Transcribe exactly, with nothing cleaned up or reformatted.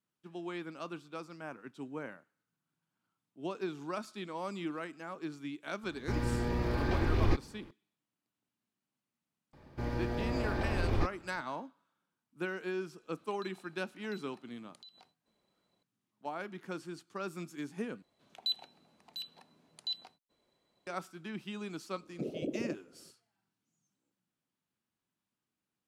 way than others, it doesn't matter. It's aware. What is resting on you right now is the evidence of what you're about to see. In your hands right now, there is authority for deaf ears opening up. Why? Because his presence is him. He has to do healing is something he is.